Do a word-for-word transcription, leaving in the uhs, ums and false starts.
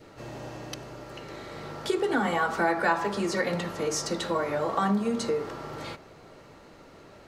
Keep an eye out for our graphic user interface tutorial on YouTube.